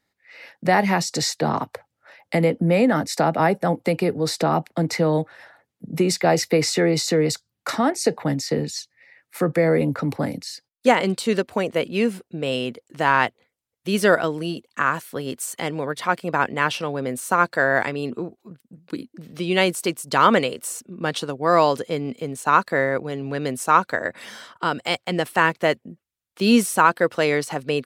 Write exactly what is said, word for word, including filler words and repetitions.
That has to stop. And it may not stop. I don't think it will stop until these guys face serious, serious consequences for burying complaints. Yeah, and to the point that you've made that these are elite athletes. And when we're talking about national women's soccer, I mean, we, the United States dominates much of the world in, in soccer when women's soccer. Um, and, and the fact that these soccer players have made